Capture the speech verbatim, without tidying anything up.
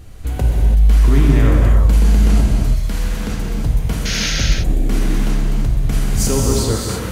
Green arrow. Silver surfer.